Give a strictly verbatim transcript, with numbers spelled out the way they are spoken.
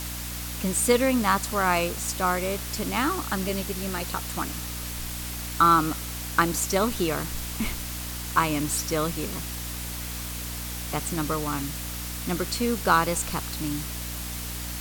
considering that's where I started to now, I'm going to give you my top twenty. Um, I'm still here. I am still here. That's number one. Number two, God has kept me.